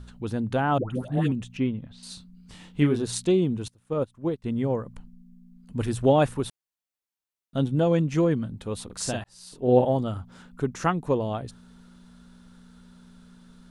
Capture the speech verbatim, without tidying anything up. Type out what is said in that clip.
was endowed with eminent genius. He was esteemed as the first wit in Europe, but his wife was, and no enjoyment or success or honour could tranquillize